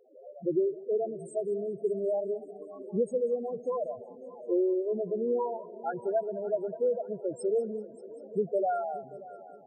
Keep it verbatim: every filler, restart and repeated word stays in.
porque era necesario un intermediario, y eso lo hemos hecho ahora. Eh, hemos venido a entregar de manera completa junto al Ceremi, junto a la